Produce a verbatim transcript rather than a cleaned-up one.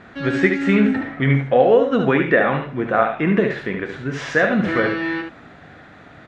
The sixteenth, we move all the way down with our index finger to the seventh fret.